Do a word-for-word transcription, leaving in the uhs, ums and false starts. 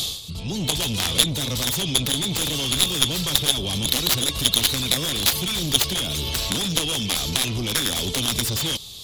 Mundo Bomba, venta, reparación, mantenimiento y rebobinado de bombas de agua, motores eléctricos, generadores, frío industrial. Mundo Bomba, valvulería, automatización.